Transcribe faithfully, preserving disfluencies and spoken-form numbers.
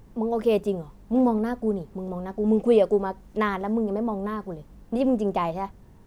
มึงโอเคจริงเหรอมึงมองหน้ากูนี่มึงมองหน้ากูมึงคุยกับกูมานานแล้วมึงยังไม่มองหน้ากูเลยนี่มึงจริงใจใช่